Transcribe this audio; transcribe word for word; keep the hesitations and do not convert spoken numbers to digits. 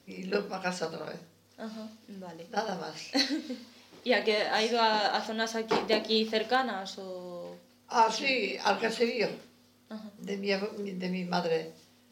y luego para casa otra vez. Ajá, vale. Nada más. ¿Y a qué ha ido a, a zonas aquí, de aquí cercanas o...? Ah, sí, al caserío de mi, de mi madre.